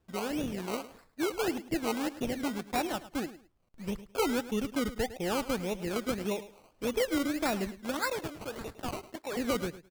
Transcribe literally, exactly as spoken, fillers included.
வேலையிலே வீட்டை விட்டு வெளியே கிளம்பிவிட்டால் அப்பு. வெக்கமோ குறுக்குறுப்போ கோபமோ வேதனையோ எது இருந்தாலும் யாரிடம் சொல்லி கவர்ந்து கொள்வது?